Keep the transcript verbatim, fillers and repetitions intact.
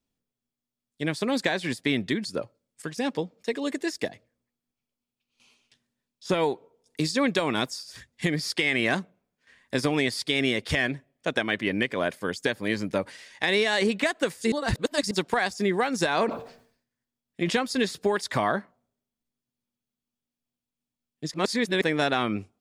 You know, sometimes guys are just being dudes, though. For example, take a look at this guy. So he's doing donuts in a Scania, as only a Scania can. Thought that might be a nickel at first. Definitely isn't, though. And he uh, he got the he's depressed, and he runs out, and he jumps in his sports car. He's not doing anything that um